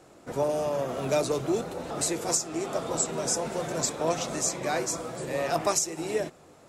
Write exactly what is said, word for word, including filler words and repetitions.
Com um gasoduto, você facilita a aproximação com o transporte desse gás, é, a parceria